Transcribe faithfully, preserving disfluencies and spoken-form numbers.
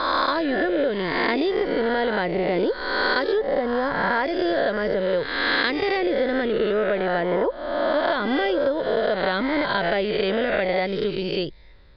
ఆ యుగంలోని అనేక సినిమాల మాదిరిగానే అశోక్కన్య భారతీయ సమాజంలో అంటరాని జనం అని పిలువబడే వాళ్ళలో ఒక అమ్మాయితో ఒక బ్రాహ్మణ అబ్బాయి ప్రేమలో పడడాన్ని చూపించే